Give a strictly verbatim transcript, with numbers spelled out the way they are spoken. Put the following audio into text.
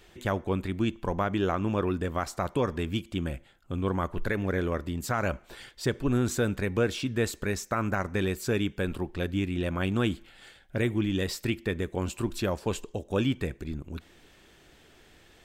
au contribuit probabil la numărul devastator de victime în urma cutremurelor din țară. Se pun însă întrebări și despre standardele țării pentru clădirile mai noi. Regulile stricte de construcție au fost ocolite prin